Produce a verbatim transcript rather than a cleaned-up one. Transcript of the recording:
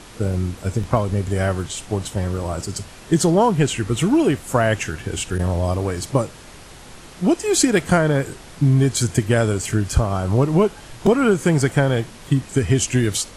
than I think probably maybe the average sports fan realizes. It's a, it's a long history, but it's a really fractured history in a lot of ways. But what do you see that kind of knits it together through time? What what what are the things that kind of keep the history of